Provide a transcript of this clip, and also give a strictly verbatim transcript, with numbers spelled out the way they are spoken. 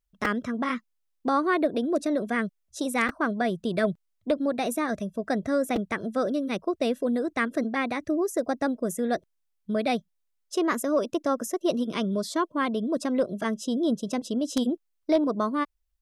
tám tháng ba, bó hoa được đính một trăm lượng vàng, trị giá khoảng bảy tỷ đồng, được một đại gia ở thành phố Cần Thơ dành tặng vợ nhân ngày Quốc tế Phụ nữ tám phần ba đã thu hút sự quan tâm của dư luận. Mới đây, trên mạng xã hội TikTok xuất hiện hình ảnh một shop hoa đính một trăm lượng vàng chín nghìn chín trăm chín mươi chín lên một bó hoa.